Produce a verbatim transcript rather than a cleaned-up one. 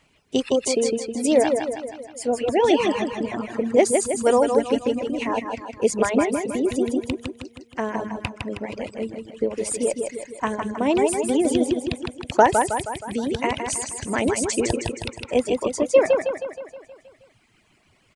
equal to zero. So what we really have now from this little loopy thing that we have is minus bz. Um, let me write it, you'll be able to see it. Um, minus bz plus vx minus two is equal to zero.